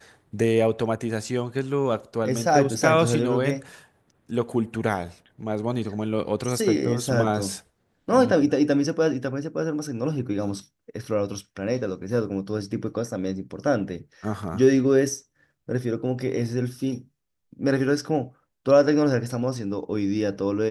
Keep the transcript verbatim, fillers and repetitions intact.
de automatización, que es lo actualmente Exacto, buscado, exacto. O sea, yo sino creo en que lo cultural, más bonito, como en los otros sí, aspectos exacto. más... No, y, tam- y Ujú. ta- y también se puede, y también se puede hacer más tecnológico, digamos, explorar otros planetas, lo que sea, como todo ese tipo de cosas también es importante. Yo Ajá. digo es, me refiero como que ese es el fin, me refiero es como toda la tecnología que estamos haciendo hoy día, todo lo